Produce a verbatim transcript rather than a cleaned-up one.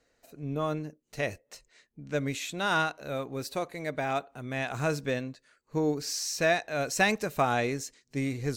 Nun Tet. The Mishnah uh, was talking about a, man, a husband who sa- uh, sanctifies the his